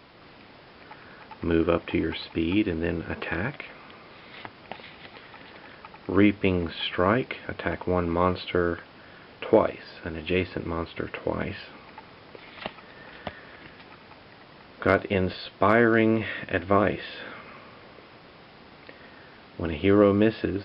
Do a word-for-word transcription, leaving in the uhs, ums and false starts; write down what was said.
Move up to your speed and then attack. Reaping Strike, attack one monster twice, an adjacent monster twice. Got Inspiring Advice. When a hero misses,